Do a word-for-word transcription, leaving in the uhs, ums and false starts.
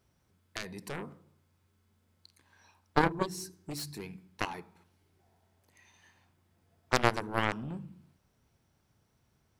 editor. Always with string type. Another one.